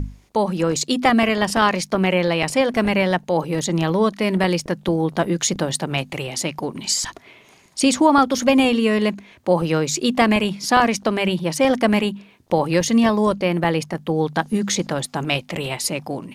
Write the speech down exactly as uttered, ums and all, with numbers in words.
Pohjois-Itämerellä, Saaristomerellä ja Selkämerellä pohjoisen ja luoteen välistä tuulta yksitoista metriä sekunnissa. Siis huomautus veneilijöille: Pohjois-Itämeri, Saaristomeri ja Selkämeri, pohjoisen ja luoteen välistä tuulta yksitoista metriä sekunnissa.